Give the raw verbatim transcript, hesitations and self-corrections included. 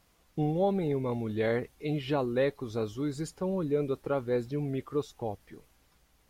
Um homem e uma mulher em jalecos azuis estão olhando através de um microscópio.